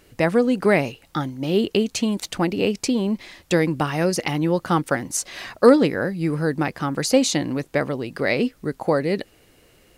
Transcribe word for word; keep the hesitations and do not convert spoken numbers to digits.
Beverly Gray on May eighteenth, twenty eighteen, during BIO's annual conference. Earlier, you heard my conversation with Beverly Gray, recorded